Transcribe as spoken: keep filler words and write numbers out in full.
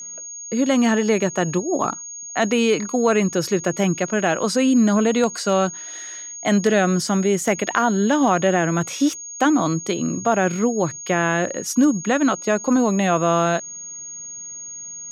Hur länge har det legat där då? Det går inte att sluta tänka på det där. Och så innehåller det också en dröm som vi säkert alla har, det där om att hitta någonting. Bara råka snubbla över något. Jag kommer ihåg när jag var